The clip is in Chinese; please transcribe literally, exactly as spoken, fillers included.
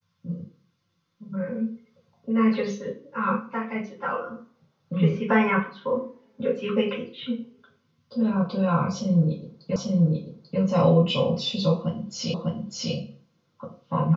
嗯嗯，那就是啊，大概知道了。去嗯，西班牙不错，有机会可以去。对啊，对啊，而且你，而且你又在欧洲，去就很近，很方